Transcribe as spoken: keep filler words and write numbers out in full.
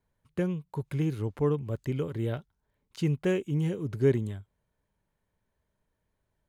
ᱢᱤᱫᱴᱟᱝ ᱠᱩᱠᱞᱤ ᱨᱚᱯᱚᱲ ᱵᱟᱹᱛᱤᱞᱚᱜ ᱨᱮᱭᱟᱜ ᱪᱤᱱᱛᱟᱹ ᱤᱧᱮ ᱩᱫᱽᱜᱟᱹᱨᱤᱧᱟ ᱾